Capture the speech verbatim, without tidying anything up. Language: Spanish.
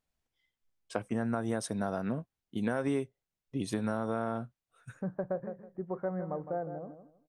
sea, al final nadie hace nada, ¿no? Y nadie dice nada. Tipo Jaime Maussan, ¿no?